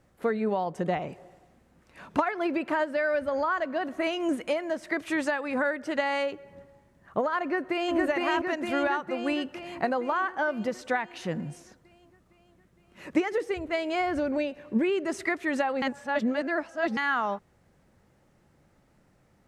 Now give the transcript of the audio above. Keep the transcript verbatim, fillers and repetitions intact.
for you all today. Partly because there was a lot of good things in the scriptures that we heard today, a lot of good things good that thing, happened throughout thing, the week, thing, and a lot thing, of distractions. The interesting thing is when we read the scriptures that we had such now,